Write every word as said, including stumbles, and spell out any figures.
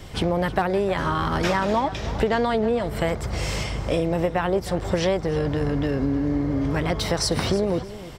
Il m'en a parlé il y a, il y a un an, plus d'un an et demi en fait. Et il m'avait parlé de son projet de, de, de, voilà, de faire ce film.